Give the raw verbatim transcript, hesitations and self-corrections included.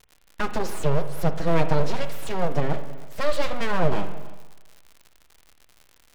Attention, ce train est en direction de Saint-Germain-en-Laye.